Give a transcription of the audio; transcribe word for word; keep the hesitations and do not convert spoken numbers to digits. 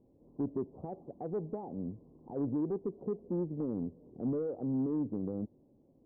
With the touch of a button, I was able to clip these wings, and they're amazing. They're